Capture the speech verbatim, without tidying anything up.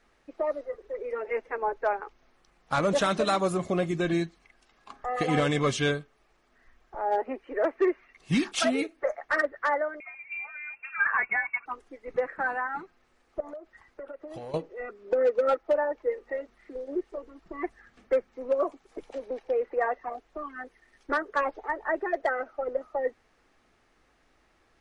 بیشتر به جنس ایران اعتماد دارم. الان چند تا لوازم خونگی دارید که ایرانی باشه؟ هیچی راستش. هیچی؟ از الان اگر بخوام چیزی بخرم به خاطر بازار پر از جنس چینی شده که بسیار بی‌کیفیت هستن، من قطعا اگر در حال حاضر